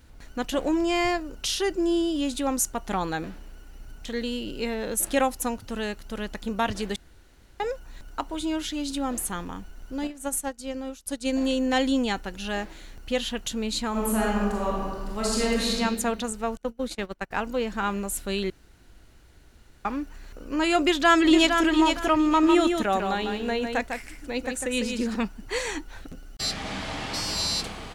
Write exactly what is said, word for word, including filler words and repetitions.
Znaczy u mnie trzy dni jeździłam z patronem, czyli z kierowcą, który, który takim bardziej doświadczonym, a później już jeździłam sama. No i w zasadzie no już codziennie inna linia, także pierwsze trzy miesiące, no to właściwie siedziałam cały czas w autobusie, bo tak albo jechałam na swojej linii, no i objeżdżałam linię, którą, linię, którą mam jutro, jutro no, i, no, i, no, i tak, tak, no i tak sobie jeździłam.